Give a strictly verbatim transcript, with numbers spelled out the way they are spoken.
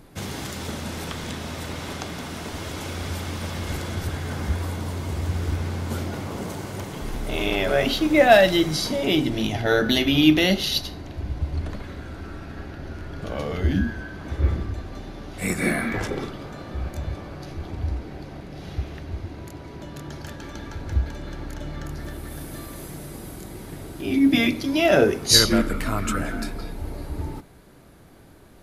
And what you got to say to me, Herbly Beebest? Hi. Hey there. Hear about the notes. Hear about the contract.